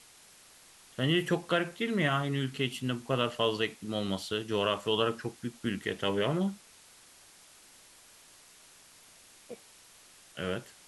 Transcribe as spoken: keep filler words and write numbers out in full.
Sence çok garip değil mi ya? Aynı ülke içinde bu kadar fazla iklim olması. Coğrafi olarak çok büyük bir ülke tabii ama. Evet.